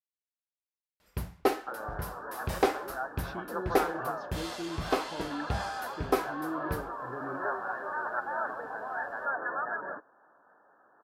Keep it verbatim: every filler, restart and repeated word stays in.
She also has written poems to New York women.